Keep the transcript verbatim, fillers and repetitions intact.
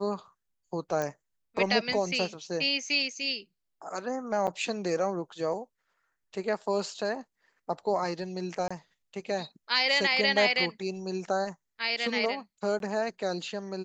होता है। प्रमुख विटामिन कौन सी। सा है सबसे? सी सी सी। अरे मैं ऑप्शन दे रहा हूँ, रुक जाओ। ठीक है, फर्स्ट है आपको आयरन मिलता है। ठीक है। आयरन आयरन सेकंड है आयरन। प्रोटीन मिलता है। आयरन सुन लो। आयरन। थर्ड है कैल्शियम